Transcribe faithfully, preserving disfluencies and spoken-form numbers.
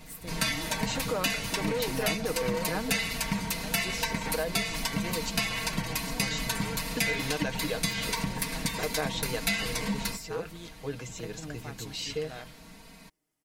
Еще как. Доброе утро. Доброе утро. Здесь собрались девочки. Наташа Якушева. Наташа Якушева, режиссер. Ольга Северская, ведущая.